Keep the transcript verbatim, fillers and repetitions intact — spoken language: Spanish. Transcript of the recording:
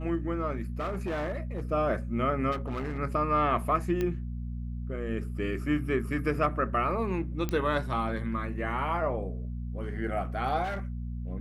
muy buena distancia, ¿eh? Está, no, no, como dices, no está nada fácil. Este, si te, si te estás preparando, no, no te vayas a desmayar o, o deshidratar.